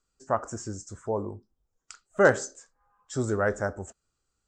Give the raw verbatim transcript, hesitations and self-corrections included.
practices to follow. First, choose the right type of